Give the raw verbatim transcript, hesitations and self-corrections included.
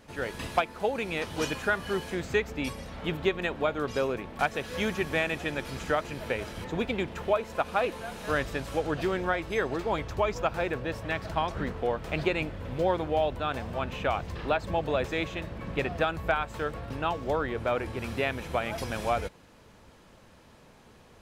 By coating it with the TremProof two sixty, you've given it weatherability. That's a huge advantage in the construction phase. So we can do twice the height. For instance, what we're doing right here, we're going twice the height of this next concrete pour and getting more of the wall done in one shot. Less mobilization, get it done faster, not worry about it getting damaged by inclement weather.